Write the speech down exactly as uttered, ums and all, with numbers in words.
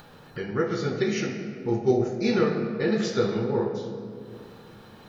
and representation of both inner and external worlds.